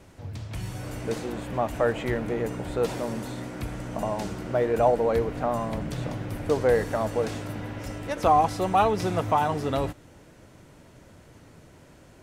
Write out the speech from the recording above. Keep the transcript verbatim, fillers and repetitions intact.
This is my first year in vehicle systems. Um, made it all the way with Tom, so I feel very accomplished. It's awesome. I was in the finals in oh